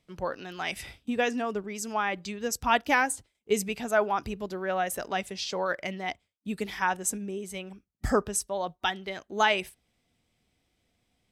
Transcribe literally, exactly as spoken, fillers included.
important in life. You guys know the reason why I do this podcast is because I want people to realize that life is short and that you can have this amazing, purposeful, abundant life